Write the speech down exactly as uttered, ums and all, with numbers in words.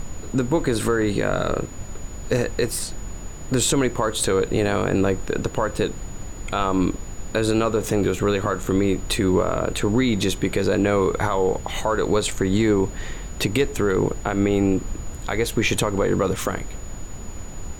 the book is very, uh, it, it's, there's so many parts to it, you know, and like the, the part that, um, there's another thing that was really hard for me to, uh, to read, just because I know how hard it was for you to get through. I mean, I guess we should talk about your brother Frank.